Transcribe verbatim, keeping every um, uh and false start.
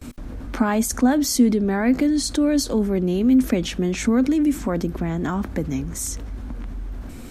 Price Club sued American stores over name infringement shortly before the grand openings.